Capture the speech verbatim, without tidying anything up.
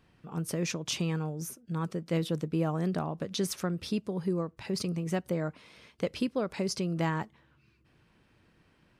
on social channels, not that those are the be all end all, but just from people who are posting things up there, that people are posting that